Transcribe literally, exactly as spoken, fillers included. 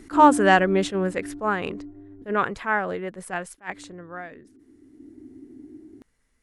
cause of that omission was explained, though not entirely to the satisfaction of Rose.